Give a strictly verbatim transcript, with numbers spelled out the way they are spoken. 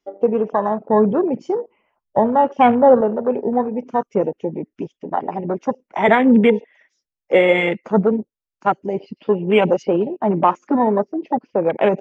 biri falan koyduğum için onlar kendi aralarında böyle umami bir tat yaratıyor büyük bir ihtimalle. Hani, böyle, çok herhangi bir, eee, tadın tatlı, ekşi, tuzlu ya da şeyin, hani, baskın olmasını çok seviyorum. Evet,